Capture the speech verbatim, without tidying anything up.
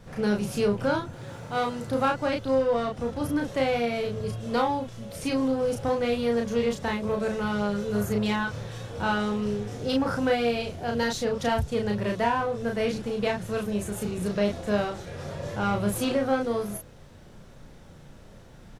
на висилка. Това, което пропуснахте е много силно изпълнение на Джулия Штайнгрубер на, на Земя. Имахме наше участие на града. Надеждите ни бяха свързани с Елизабет Василева, но